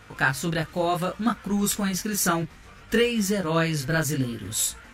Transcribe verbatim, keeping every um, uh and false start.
Colocar sobre a cova uma cruz com a inscrição Três Heróis Brasileiros.